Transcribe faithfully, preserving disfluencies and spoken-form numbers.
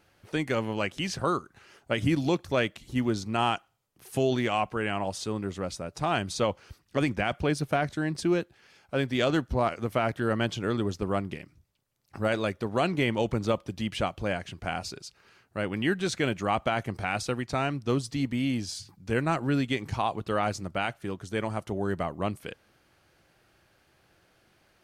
think of like he's hurt. Like he looked like he was not fully operating on all cylinders the rest of that time. So I think that plays a factor into it. I think the other pl- the factor I mentioned earlier was the run game, right? Like the run game opens up the deep shot play action passes, right? When you're just going to drop back and pass every time, those D Bs, they're not really getting caught with their eyes in the backfield because they don't have to worry about run fit.